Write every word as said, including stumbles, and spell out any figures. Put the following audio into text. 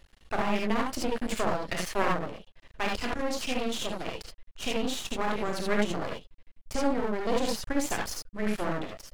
but I am not to be controlled as formerly. My temper is changed of late, changed to what it was originally, till your religious precepts reformed it.